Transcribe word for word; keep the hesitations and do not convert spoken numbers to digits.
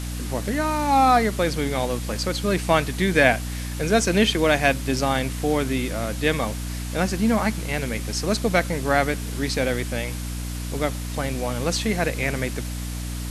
and forth. Yeah, your plane's moving all over the place. So it's really fun to do that. And that's initially what I had designed for the uh, demo. And I said, you know, I can animate this. So let's go back and grab it, reset everything. We'll go to plane one, and let's show you how to animate the